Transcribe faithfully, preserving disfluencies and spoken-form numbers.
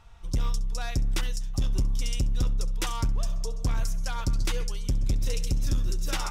Young black prince to the king of the block. But why stop there when you can take it to the top?